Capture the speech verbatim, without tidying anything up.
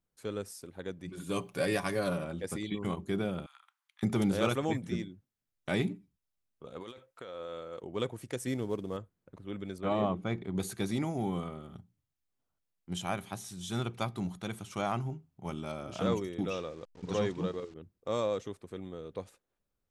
فيلس الحاجات دي. بالظبط، اي حاجه الباتشينو او كاسينو. كده. انت هي بالنسبه لك افلامهم ايه؟ تقيل. اي. بقول لك آه، وبقول لك وفي كاسينو برضو معاه. كنت بقول بالنسبه لي اه، ايه. فاكر بس كازينو آه، مش عارف، حاسس الجنر بتاعته مختلفه شويه عنهم، ولا مش انا ما قوي، لا شفتوش؟ لا لا، انت قريب شفته؟ قريب قوي منه. اه اه، شفته فيلم تحفه.